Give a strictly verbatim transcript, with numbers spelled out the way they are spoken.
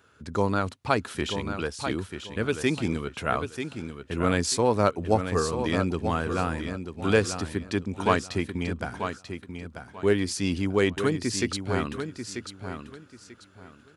Gone out pike fishing, bless you, never thinking of a trout. And when I saw that whopper on the end of my line, blessed if it didn't quite take me aback. Where you see he weighed twenty-six pounds.